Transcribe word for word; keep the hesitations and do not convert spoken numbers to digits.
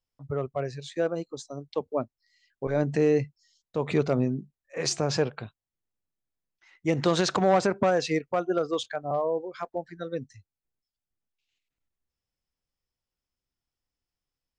pero al parecer Ciudad de México está en el top one. Obviamente Tokio también está cerca. Y entonces, ¿cómo va a ser para decidir cuál de las dos, Canadá o Japón finalmente?